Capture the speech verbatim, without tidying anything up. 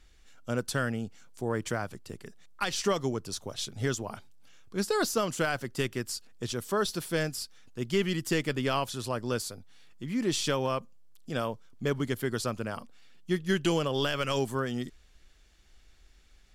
an attorney for a traffic ticket? I struggle with this question. Here's why. Because there are some traffic tickets, it's your first offense, they give you the ticket, the officer's like, listen, if you just show up, you know, maybe we can figure something out. You're, you're doing eleven over and you